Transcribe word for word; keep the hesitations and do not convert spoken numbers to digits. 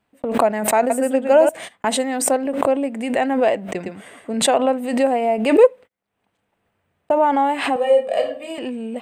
في القناة وفعلي زر الجرس عشان يوصلك كل جديد انا بقدمه، وان شاء الله الفيديو هيعجبك. طبعا اهو يا حبايب قلبي